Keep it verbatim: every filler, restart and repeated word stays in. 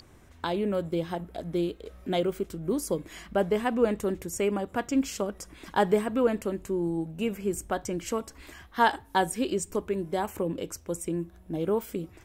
uh, you know, the the Nairobi to do so. But the hubby went on to say, my parting shot, uh, the hubby went on to give his parting shot her, as he is stopping there from exposing Nairobi.